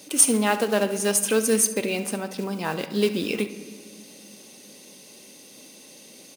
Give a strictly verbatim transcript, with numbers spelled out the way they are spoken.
segnata dalla disastrosa esperienza matrimoniale Leviri.